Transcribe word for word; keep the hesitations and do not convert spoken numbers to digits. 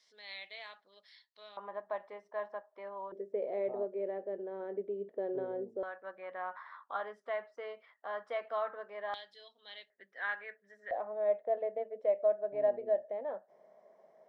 इसमें ऐड है, आप मतलब परचेज कर सकते हो, जैसे ऐड वगैरह करना, डिलीट करना, इंसर्ट वगैरह, और इस टाइप से चेकआउट वगैरह जो हमारे आगे जैसे हम ऐड कर लेते हैं फिर चेकआउट वगैरह भी करते हैं ना।